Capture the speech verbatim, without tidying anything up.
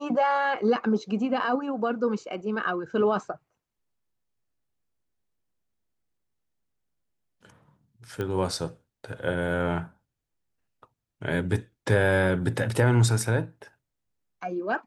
جديدة، لا مش جديدة قوي وبرضه مش قديمة قوي، في الوسط. في الوسط. آه آه، بت... بت... بتعمل مسلسلات؟ ايوه.